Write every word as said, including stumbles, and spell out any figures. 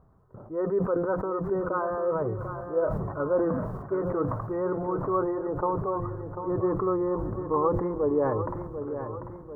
ये भी पंद्रह सौ रुपये का आया है भाई। ये अगर इसके पैर मूंछ और ये देखो तो ये देख लो, ये बहुत ही बढ़िया है।